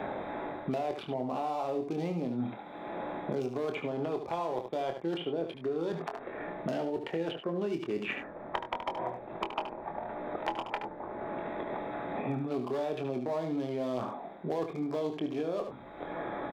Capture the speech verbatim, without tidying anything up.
maximum eye opening, and there's virtually no power factor, so that's good. Now we'll test for leakage. And we'll gradually bring the uh, working voltage up.